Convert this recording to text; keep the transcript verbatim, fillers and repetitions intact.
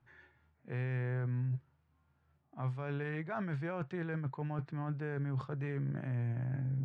אבל היא גם הביאה אותי למקומות מאוד מיוחדים.